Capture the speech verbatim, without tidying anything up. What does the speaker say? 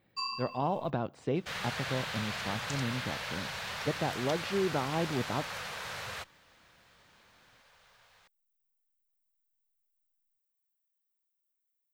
They're all about safe, ethical, and responsible manufacturing. Get that luxury ride without...